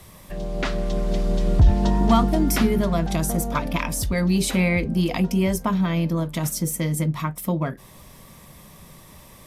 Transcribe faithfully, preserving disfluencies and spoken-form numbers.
Welcome to the Love Justice Podcast, where we share the ideas behind Love Justice's impactful work.